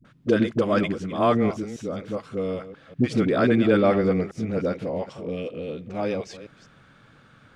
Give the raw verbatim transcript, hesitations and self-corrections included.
da liegt doch einiges im Argen. Es ist einfach äh, nicht nur die eine Niederlage, sondern es sind halt einfach auch äh, drei aus